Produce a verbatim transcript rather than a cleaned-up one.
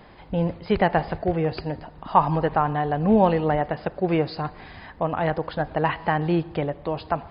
niin sitä tässä kuviossa nyt hahmotetaan näillä nuolilla, ja tässä kuviossa on ajatuksena, että lähdetään liikkeelle tuosta